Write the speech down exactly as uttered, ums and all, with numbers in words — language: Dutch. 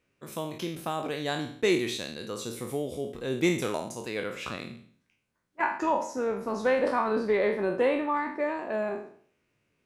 van Kim Fabre en Jani Pedersen. Dat is het vervolg op uh, Winterland, wat eerder verscheen. Ja, klopt. Uh, van Zweden gaan we dus weer even naar Denemarken. Uh,